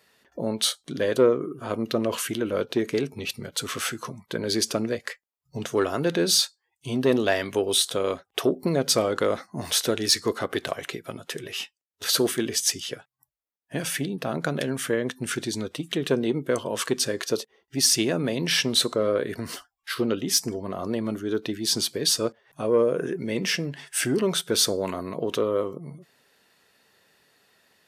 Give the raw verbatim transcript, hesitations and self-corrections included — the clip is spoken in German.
Und leider haben dann auch viele Leute ihr Geld nicht mehr zur Verfügung, denn es ist dann weg. Und wo landet es? In den Limebos der Tokenerzeuger und der Risikokapitalgeber natürlich. So viel ist sicher. Ja, vielen Dank an Alan Farrington für diesen Artikel, der nebenbei auch aufgezeigt hat, wie sehr Menschen, sogar eben Journalisten, wo man annehmen würde, die wissen es besser, aber Menschen, Führungspersonen oder